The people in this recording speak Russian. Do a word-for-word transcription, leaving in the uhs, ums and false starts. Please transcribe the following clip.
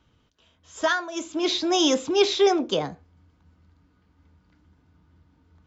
самые смешные смешинки